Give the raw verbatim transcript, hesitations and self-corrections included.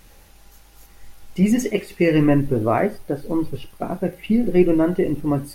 Dieses Experiment beweist, dass unsere Sprache viel redundante Informationen